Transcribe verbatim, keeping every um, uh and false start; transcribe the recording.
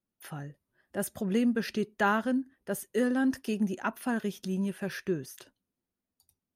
Fall. Das Problem besteht darin, dass Irland gegen die Abfallrichtlinie verstößt.